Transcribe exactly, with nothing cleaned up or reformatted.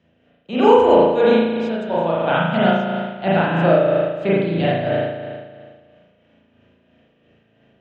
En U F O, fordi så tror folk bare, han også er bange for fem G.